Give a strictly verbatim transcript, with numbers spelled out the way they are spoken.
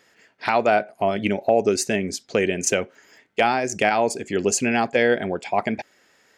how that, uh, you know, all those things played in. So guys, gals, if you're listening out there and we're talking